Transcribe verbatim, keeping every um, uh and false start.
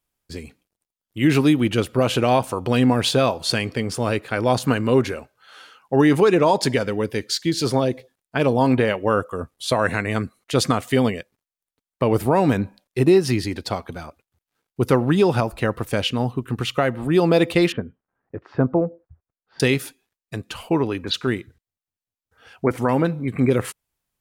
Usually we just brush it off or blame ourselves, saying things like, I lost my mojo. Or we avoid it altogether with excuses like, I had a long day at work, or sorry, honey, I'm just not feeling it. But with Roman, it is easy to talk about. With a real healthcare professional who can prescribe real medication. It's simple, safe, and totally discreet. With Roman, you can get a